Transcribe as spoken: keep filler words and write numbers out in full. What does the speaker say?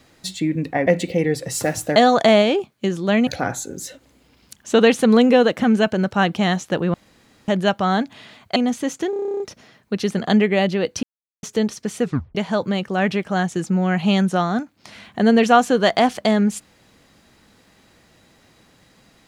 Student educators assess their L A is learning classes. So there's some lingo that comes up in the podcast that we want heads up on. An assistant, which is an undergraduate teacher assistant specific to help make larger classes more hands-on. And then there's also the F M